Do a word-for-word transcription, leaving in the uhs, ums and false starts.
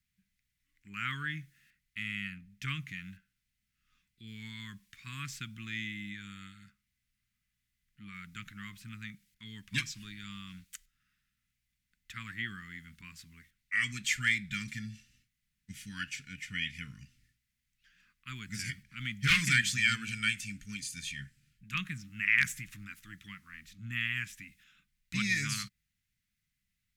Lowry and Duncan, or possibly uh, uh, Duncan Robinson, I think, or possibly yep. um, Tyler Hero, even possibly. I would trade Duncan before I tra- trade Hero. I would too. I mean, Hero's actually averaging nineteen points this year. Duncan's nasty from that three-point range. Nasty. But he is.